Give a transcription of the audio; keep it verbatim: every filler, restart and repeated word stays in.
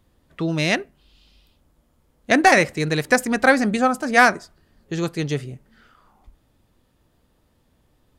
του μεν. Δεν τα δέχτηκε. Τελευταία στιγμή τράβησε πίσω ο Αναστασιάδης. Και σηκώστηκε και έφυγε.